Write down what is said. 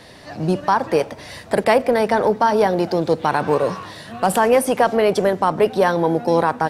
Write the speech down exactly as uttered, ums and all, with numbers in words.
bipartit terkait kenaikan upah yang dituntut para buruh. Pasalnya sikap manajemen pabrik yang memukul rata